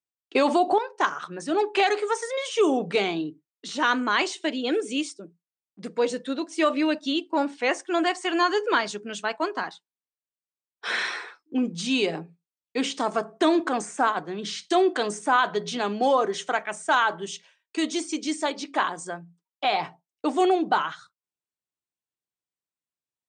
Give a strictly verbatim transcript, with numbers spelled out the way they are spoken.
Eu vou contar, mas eu não quero que vocês me julguem. Jamais faríamos isto. Depois de tudo o que se ouviu aqui, confesso que não deve ser nada demais o que nos vai contar. Um dia, eu estava tão cansada, mas tão cansada de namoros fracassados, que eu decidi sair de casa. É, eu vou num bar.